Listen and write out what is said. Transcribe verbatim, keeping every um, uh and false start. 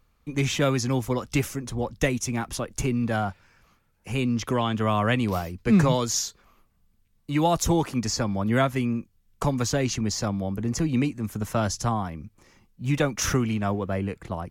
this show is an awful lot different to what dating apps like Tinder, Hinge, Grindr are anyway, because mm. you are talking to someone, you're having conversation with someone, but until you meet them for the first time, you don't truly know what they look like.